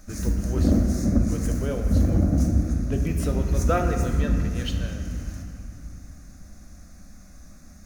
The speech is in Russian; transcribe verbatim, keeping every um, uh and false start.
топ восемь ВТБ он смог добиться вот на данный момент, конечно,